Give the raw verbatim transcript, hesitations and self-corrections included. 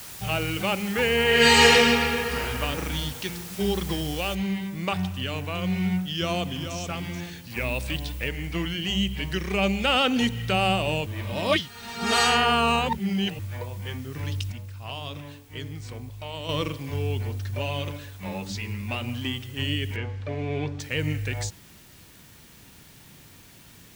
Halvan med, halva riket får gå an. Makt jag vann, ja minsann. Jag fick ändå lite granna nytta av det. Oj! Namn en riktig kar, en som har något kvar av sin manlighet på tentex.